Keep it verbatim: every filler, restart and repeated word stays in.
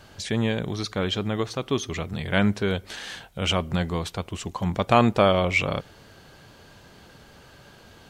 Nie uzyskali żadnego statusu, żadnej renty, żadnego statusu kombatanta, że